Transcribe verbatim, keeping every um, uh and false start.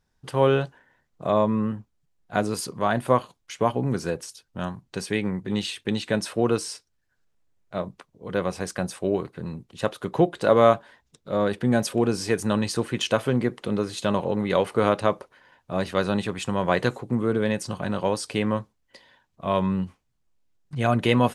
toll. Ähm, also es war einfach schwach umgesetzt. Ja. Deswegen bin ich, bin ich ganz froh, dass, äh, oder was heißt ganz froh? Ich bin, ich habe es geguckt, aber äh, ich bin ganz froh, dass es jetzt noch nicht so viele Staffeln gibt und dass ich da noch irgendwie aufgehört habe. Äh, ich weiß auch nicht, ob ich nochmal weiter gucken würde, wenn jetzt noch eine rauskäme. Ähm, ja, und Game of